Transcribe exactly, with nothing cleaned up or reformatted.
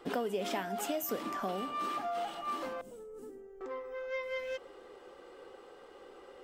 构件上切笋头。